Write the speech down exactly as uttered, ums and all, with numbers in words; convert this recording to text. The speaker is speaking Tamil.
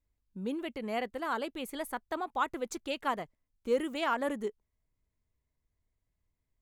மின்வெட்டு நேரத்துல அலைபேசில சத்தமா பாட்டு வச்சு கேக்காத, தெருவே அலறுது.